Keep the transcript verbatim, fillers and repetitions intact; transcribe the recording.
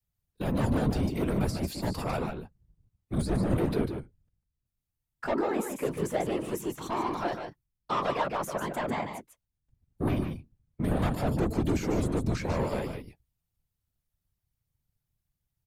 La Normandie et le Massif central. Nous aimons les deux. Comment est-ce que vous allez vous y prendre en regardant sur Internet? Oui, mais on apprend beaucoup de choses de bouche à oreille.